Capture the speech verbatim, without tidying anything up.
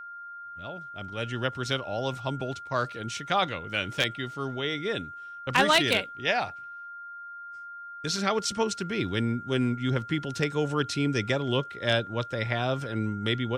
Well, I'm glad you represent all of Humboldt Park and Chicago, then. Thank you for weighing in. Appreciate I like it. it. Yeah. This is how it's supposed to be. When when you have people take over a team, they get a look at what they have and maybe what